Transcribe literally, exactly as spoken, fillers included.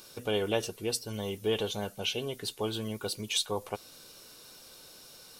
проявлять ответственное и бережное отношение к использованию космического пространства.